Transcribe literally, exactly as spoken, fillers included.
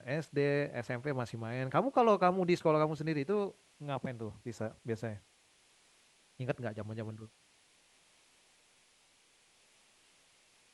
S D, S M P masih main. Kamu kalau kamu di sekolah kamu sendiri itu ngapain tuh bisa biasanya? Ingat nggak zaman-zaman dulu?